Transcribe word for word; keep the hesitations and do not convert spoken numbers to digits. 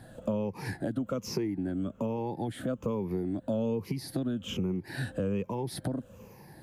o edukacyjnym, o oświatowym, o historycznym, o sportowym.